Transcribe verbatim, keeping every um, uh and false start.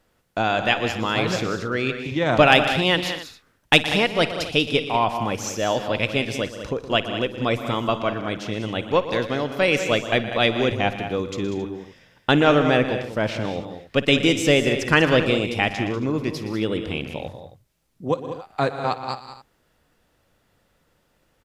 Uh, that was my surgery. Yeah. But I can't... I can't, like, take it off myself. Like, I can't just, like, put, like, lift my thumb up under my chin and, like, whoop, there's my old face. Like, I, I would have to go to another medical professional. But they did say that it's kind of like getting a tattoo removed. It's really painful. What? I, I, I,